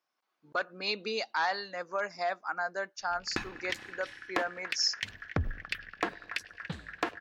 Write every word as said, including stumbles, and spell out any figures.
But maybe I'll never have another chance to get to the pyramids.